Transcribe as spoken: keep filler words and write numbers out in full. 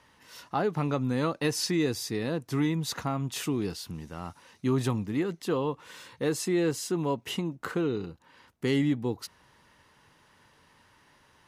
아유 반갑네요. 에스이에스의 Dreams Come True였습니다. 요정들이었죠. 에스이에스 뭐 핑클, 베이비복스